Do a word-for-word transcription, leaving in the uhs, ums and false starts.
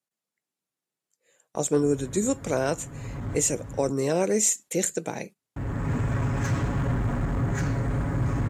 As men oer de duvel praat, is er ordinaris tichteby.